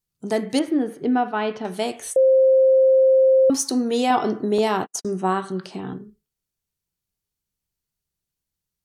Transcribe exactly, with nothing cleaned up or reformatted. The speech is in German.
und dein Business immer weiter wächst, kommst du mehr und mehr zum wahren Kern.